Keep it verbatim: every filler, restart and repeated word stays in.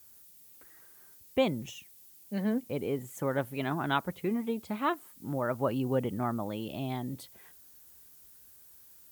binge. Mm-hmm. It is sort of, you know, an opportunity to have more of what you wouldn't normally. And